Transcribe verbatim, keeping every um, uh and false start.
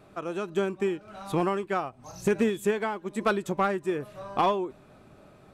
रजत जयंती स्मरणिका से से गाँ कुचिपाली छपा है आउ